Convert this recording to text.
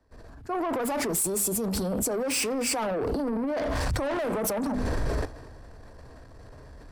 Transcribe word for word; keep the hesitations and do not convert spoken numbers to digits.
中国国家主席习近平九月十日上午应约同美国总统